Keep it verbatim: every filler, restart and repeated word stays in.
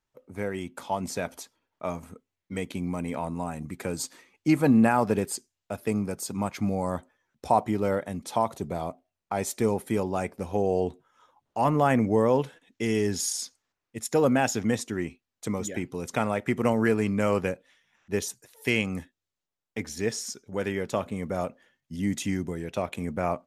very concept of making money online, because even now that it's a thing that's much more popular and talked about, I still feel like the whole online world is, it's still a massive mystery to most yeah. people. It's kind of like people don't really know that this thing exists, whether you're talking about YouTube or you're talking about